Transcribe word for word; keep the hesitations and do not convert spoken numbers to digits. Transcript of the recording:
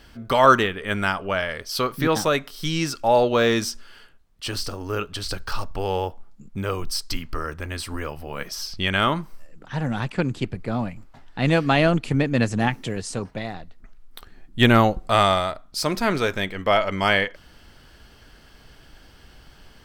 guarded in that way. So it feels yeah. like he's always just a little, just a couple notes deeper than his real voice, you know? I don't know. I couldn't keep it going. I know my own commitment as an actor is so bad. You know, uh, sometimes I think, and by my,